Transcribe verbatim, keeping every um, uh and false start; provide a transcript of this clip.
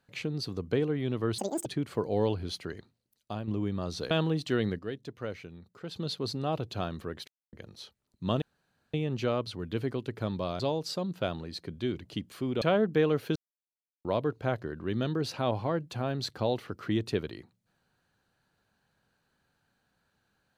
Sections of the Baylor University Institute for Oral History. I'm Louis Mazet. Families during the Great Depression, Christmas was not a time for extravagance. Money and jobs were difficult to come by, as all some families could do to keep food on. Retired Baylor physicist Robert Packard remembers how hard times called for creativity.